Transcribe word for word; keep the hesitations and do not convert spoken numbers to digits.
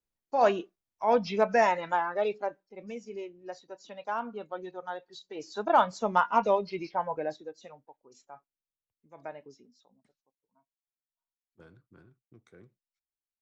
Poi oggi va bene, ma magari fra tre mesi le- la situazione cambia e voglio tornare più spesso, però insomma ad oggi diciamo che la situazione è un po' questa. Va bene così, insomma, per fortuna. Bene, bene, ok.